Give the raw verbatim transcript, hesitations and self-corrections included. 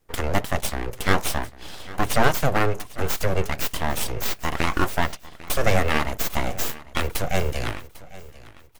to literature and culture, but to also went on student excursions that were offered to the United States and to India.